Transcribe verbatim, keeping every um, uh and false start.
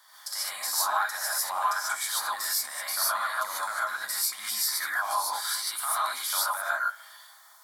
Staying as locked as as long as you're still missing things. Someone help you uncover the missing pieces of your puzzle. So you finally get yourself better.